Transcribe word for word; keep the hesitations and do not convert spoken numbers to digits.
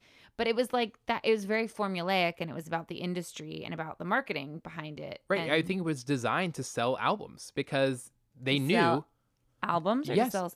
But it was like that. It was very formulaic, and it was about the industry and about the marketing behind it. Right. And I think it was designed to sell albums because they knew albums or yes. to sell